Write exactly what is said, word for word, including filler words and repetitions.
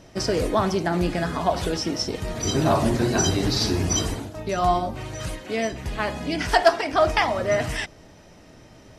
那时候也忘记当面跟他好好说谢谢。你跟老公分享这件事吗？有，因为他因为他都会偷看我的